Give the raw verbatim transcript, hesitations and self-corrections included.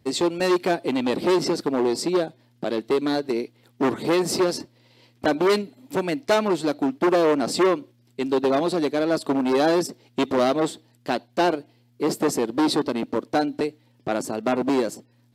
atención médica en emergencias, como lo decía, para el tema de urgencias. También fomentamos la cultura de donación, en donde vamos a llegar a las comunidades y podamos captar este servicio tan importante para salvar vidas.